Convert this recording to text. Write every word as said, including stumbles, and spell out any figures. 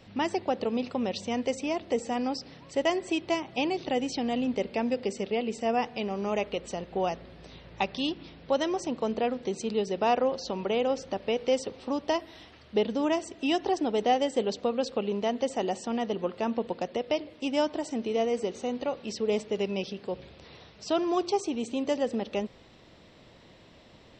Más de cuatro mil comerciantes y artesanos se dan cita en el tradicional intercambio que se realizaba en honor a Quetzalcóatl. Aquí podemos encontrar utensilios de barro, sombreros, tapetes, fruta, verduras y otras novedades de los pueblos colindantes a la zona del volcán Popocatépetl y de otras entidades del centro y sureste de México. Son muchas y distintas las mercancías